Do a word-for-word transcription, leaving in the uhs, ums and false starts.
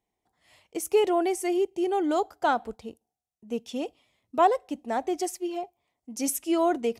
इसके रोने से ही तीनों लोग कांप उठे। देखिए, बालक कितना तेजस्वी है, जिसकी ओर देखने